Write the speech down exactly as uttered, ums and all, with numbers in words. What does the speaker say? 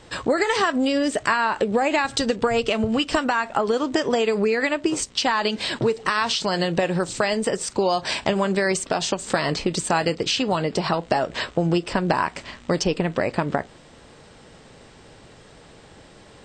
We're going to have news uh, right after the break, and when we come back a little bit later, we are going to be chatting with Ashlyn about her friends at school and one very special friend who decided that she wanted to help out. When we come back, we're taking a break on breakfast.